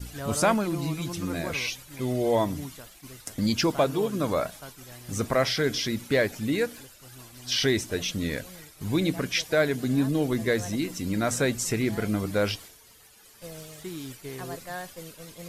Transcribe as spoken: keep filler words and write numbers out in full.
Но самое удивительное, что ничего подобного за прошедшие пять лет, шесть точнее, вы не прочитали бы ни в «Новой газете», ни на сайте «Серебряного дождя».